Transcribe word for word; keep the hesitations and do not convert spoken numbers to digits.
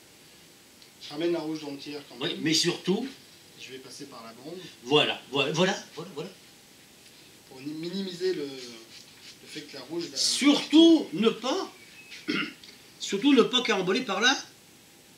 Je ramène la rouge dans le tiers quand même. Oui, mais surtout... Je vais passer par la bande. Voilà, voilà, voilà, voilà. voilà. Pour minimiser le, le fait que la rouge va... Surtout ne pas... Surtout ne pas caramboler par là.